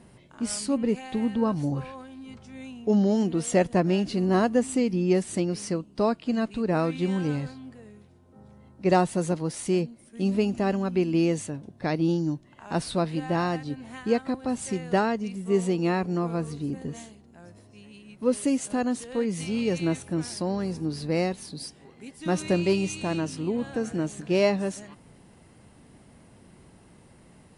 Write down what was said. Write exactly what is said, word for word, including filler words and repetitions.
e, sobretudo, o amor. O mundo certamente nada seria sem o seu toque natural de mulher. Graças a você, inventaram a beleza, o carinho, a suavidade e a capacidade de desenhar novas vidas. Você está nas poesias, nas canções, nos versos, mas também está nas lutas, nas guerras,